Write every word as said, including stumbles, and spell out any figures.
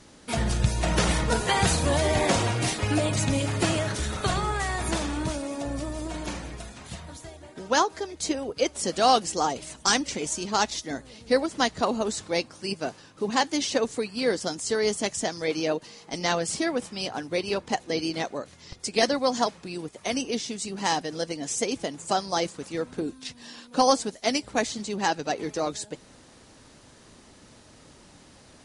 Welcome to It's a Dog's Life. I'm Tracy Hotchner, here with my co-host Greg Cleva, who had this show for years on Sirius X M Radio and now is here with me on Radio Pet Lady Network. Together we'll help you with any issues you have in living a safe and fun life with your pooch. Call us with any questions you have about your dog's behavior.